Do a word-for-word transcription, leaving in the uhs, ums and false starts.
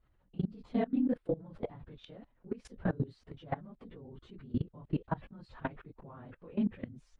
In determining the form of the aperture, we suppose the jamb of the door to be of the utmost height required for entrance.